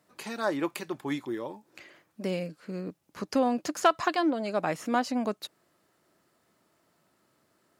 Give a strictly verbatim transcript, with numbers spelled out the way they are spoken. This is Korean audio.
캐라 이렇게도 보이고요. 네, 그 보통 특사 파견 논의가 말씀하신 것처럼